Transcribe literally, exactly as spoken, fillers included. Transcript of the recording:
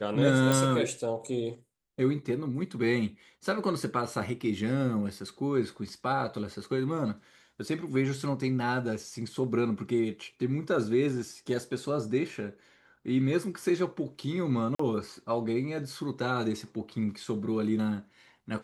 Já não é essa Não, questão que. eu entendo muito bem. Sabe quando você passa requeijão, essas coisas, com espátula, essas coisas, mano? Eu sempre vejo se não tem nada assim sobrando, porque t- tem muitas vezes que as pessoas deixam, e mesmo que seja pouquinho, mano, alguém ia desfrutar desse pouquinho que sobrou ali na, na